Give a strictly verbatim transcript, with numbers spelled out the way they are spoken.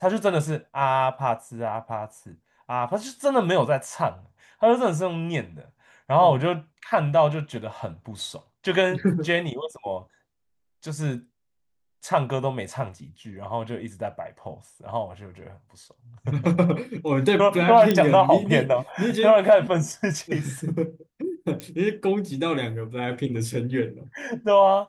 他就真的是啊帕兹啊帕兹啊，他就真的没有在唱，他就真的是用念的。然后我就看到就觉得很不爽，就跟 Jenny 为什么就是唱歌都没唱几句，然后就一直在摆 pose， 然后我就觉得很不爽。我对 Blackpink 讲到好偏哦，突然开始愤世嫉俗，你是攻击到两个 Blackpink 的成员了，对啊，